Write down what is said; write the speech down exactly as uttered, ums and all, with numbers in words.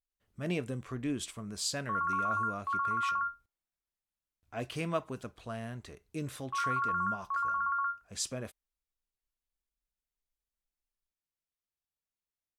many of them produced from the center of the Yahoo occupation. I came up with a plan to infiltrate and mock them. I spent a